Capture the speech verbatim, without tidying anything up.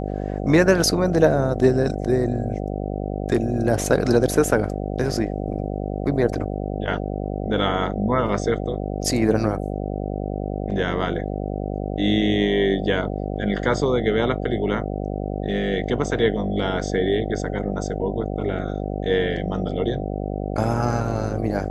Mírate el resumen de la, de, la- del- de la saga- de la tercera saga. Eso sí, voy a mirártelo. Ya. De la nueva, ¿cierto? Sí, de la nueva. Ya, vale. Y ya, en el caso de que vea las películas, eh, ¿qué pasaría con la serie que sacaron hace poco? Esta, la eh, Mandalorian. Ah, mira.